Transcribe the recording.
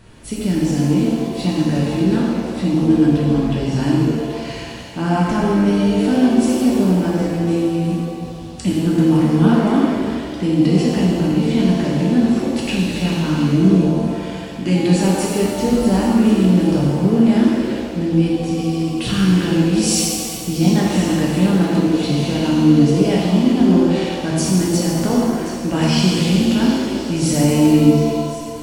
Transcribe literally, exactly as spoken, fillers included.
Sikan'izany hoe fianakaviana fiangonan'Andriamanitra izany. Tamin'ny farantsika tao anatin'ny herinandro maromaro dia niresaka ny hoe fianakaviana ny fototry ny fiarahamonina. Dia niresantsika teo izany hoe daholo ny mety tranga misy iaina ny fianakaviana natao ny fiarahamonina izay ary inona no tsy maintsy atao mba hivintra izay